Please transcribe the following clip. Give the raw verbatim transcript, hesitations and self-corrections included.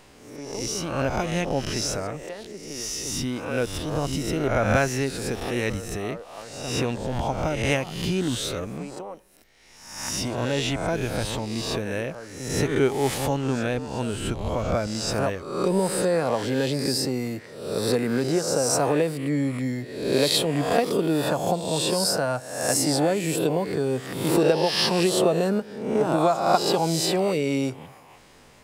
Et si on n'a pas bien compris ça, si notre identité n'est pas basée sur cette réalité, si on ne comprend pas bien qui nous sommes, si on n'agit pas de façon missionnaire, c'est qu'au fond de nous-mêmes, on ne se croit pas missionnaire. Alors, comment faire? Alors j'imagine que c'est, vous allez me le dire, ça, ça relève du, du, de l'action du prêtre de faire prendre conscience à, à ses ouailles justement qu'il faut d'abord changer soi-même pour pouvoir partir en mission et